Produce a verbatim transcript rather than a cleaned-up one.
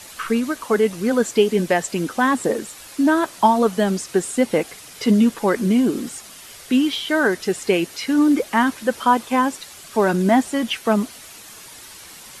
pre-recorded real estate investing classes, not all of them specific to Newport News. Be sure to stay tuned after the podcast for a message from